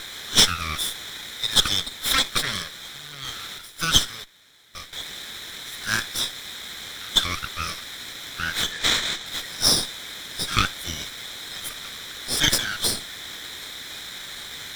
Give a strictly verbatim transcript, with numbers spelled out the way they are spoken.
It is called Fight Club. First of all, that talk about Ratchet is not full of sex apps.